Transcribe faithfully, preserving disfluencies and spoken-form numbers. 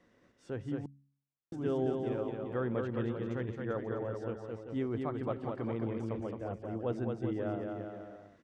So he was still, you know, very much getting, getting trying to figure out where it was. So he was talking about Hulkamania and stuff like that, but he wasn't the, uh,